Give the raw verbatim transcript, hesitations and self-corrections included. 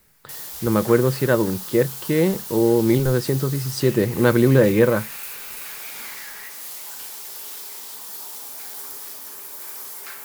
No me acuerdo si era Dunkerque o mil novecientos diecisiete, una película de guerra.